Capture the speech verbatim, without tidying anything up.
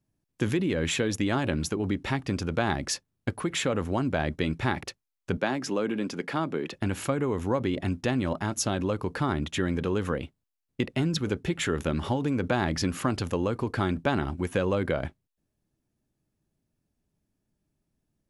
The video shows the items that will be packed into the bags, a quick shot of one bag being packed, the bags loaded into the car boot, and a photo of Robbie and Daniel outside Local Kind during the delivery. It ends with a picture of them holding the bags in front of the Local Kind banner with their logo.